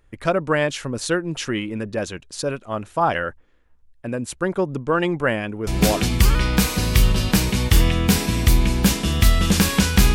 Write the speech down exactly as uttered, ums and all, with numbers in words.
They cut a branch from a certain tree in the desert, set it on fire, and then sprinkled the burning brand with water.